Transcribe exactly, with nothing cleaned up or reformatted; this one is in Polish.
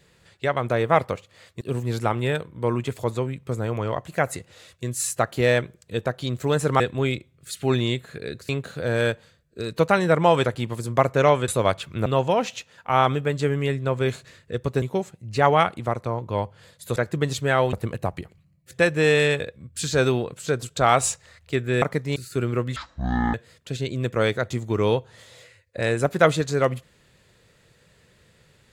Ja wam daję wartość, również dla mnie, bo ludzie wchodzą i poznają moją aplikację. Więc takie, taki influencer, mój wspólnik, totalnie darmowy, taki powiedzmy barterowy, stosować na nowość, a my będziemy mieli nowych potencjałów, działa i warto go stosować, jak ty będziesz miał na tym etapie. Wtedy przyszedł, przyszedł czas, kiedy marketing, z którym robiliśmy wcześniej inny projekt, Achieve Guru, zapytał się, czy robić